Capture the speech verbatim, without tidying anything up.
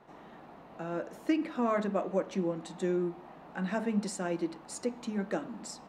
Uh, think hard about what you want to do, and having decided, stick to your guns.